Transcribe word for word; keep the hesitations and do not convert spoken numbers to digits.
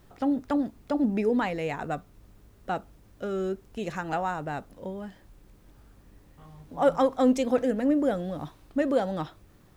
ต้องต้องต้องบิ้วใหม่เลยอะแบบแบบเออกี่ครั้งแล้วอะแบบโอ้ยเอาเอาเอาจริงคนอื่นแม่งไม่เบื่อมึงเหรอไม่เบื่อมึงเหรอ